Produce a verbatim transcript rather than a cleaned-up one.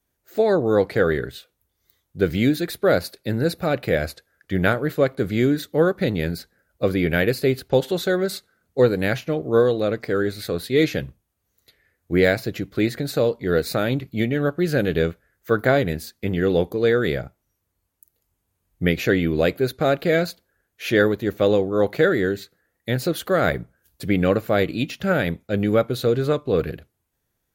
For rural carriers, the views expressed in this podcast do not reflect the views or opinions of the United States Postal Service or the National Rural Letter Carriers Association. We ask that you please consult your assigned union representative for guidance in your local area. Make sure you like this podcast, share with your fellow rural carriers, and subscribe to be notified each time a new episode is uploaded.